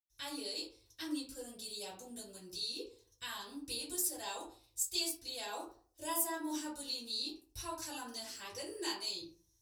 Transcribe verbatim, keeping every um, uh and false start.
आयै आंनि फोरोंगिरिया बुंदोंमोन दि आं बे बोसोराव स्टेज प्लेआव राजा महाबलीनि फाव खालामनो हागोन होननानै।